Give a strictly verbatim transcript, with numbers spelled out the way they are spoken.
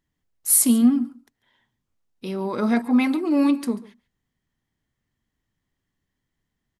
Sim, eu, eu recomendo muito.